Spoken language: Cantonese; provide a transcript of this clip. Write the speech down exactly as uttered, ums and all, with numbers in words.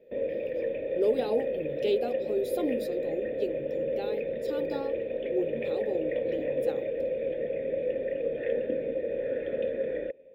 老友唔記得去深水埗營盤街參加緩跑步練習。